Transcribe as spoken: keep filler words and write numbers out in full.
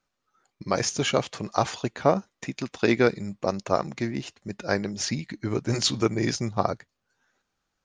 Meisterschaft von Afrika, Titelträger im Bantamgewicht mit einem Sieg über den Sudanesen Hag.